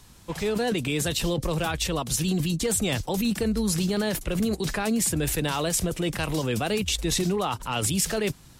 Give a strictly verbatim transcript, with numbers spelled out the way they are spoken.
Hokejové ligy začalo pro hráče Lab Zlín vítězně. O víkendu Zlíňané v prvním utkání semifinále smetli Karlovy Vary čtyři nula a získali